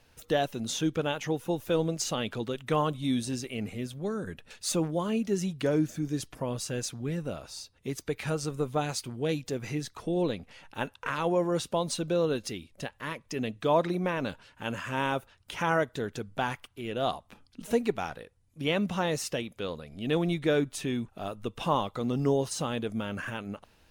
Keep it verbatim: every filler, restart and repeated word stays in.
death and supernatural fulfillment cycle that God uses in His Word. So why does He go through this process with us? It's because of the vast weight of His calling and our responsibility to act in a godly manner and have character to back it up. Think about it. The Empire State Building, you know, when you go to uh, the park on the north side of Manhattan,